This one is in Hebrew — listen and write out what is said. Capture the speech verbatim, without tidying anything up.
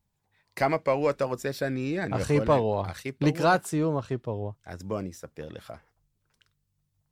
כמה פרוע אתה רוצה שאני אהיה? הכי פרוע. הכי פרוע. לקראת סיום הכי פרוע. אז בוא אני אספר לך.